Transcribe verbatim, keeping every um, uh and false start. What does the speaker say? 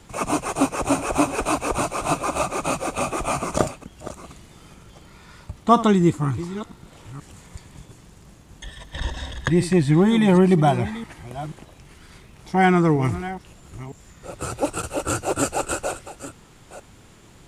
Totally different. This is really, really better. Try another one.